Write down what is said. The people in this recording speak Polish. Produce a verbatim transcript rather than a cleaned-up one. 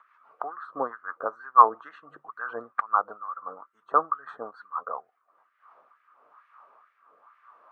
Puls mój wykazywał dziesięć uderzeń ponad normę i ciągle się wzmagał.